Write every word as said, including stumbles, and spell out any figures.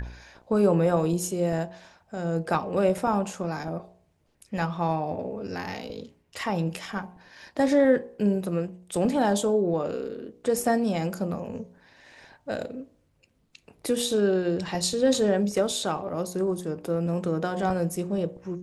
会有没有一些呃岗位放出来，然后来看一看。但是，嗯，怎么总体来说，我这三年可能，呃，就是还是认识的人比较少，然后所以我觉得能得到这样的机会也不